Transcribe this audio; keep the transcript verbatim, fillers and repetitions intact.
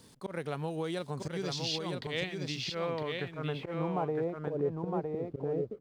reclamó güey al Concello de Xixón, que en Xixón, que totalmente número, totalmente número,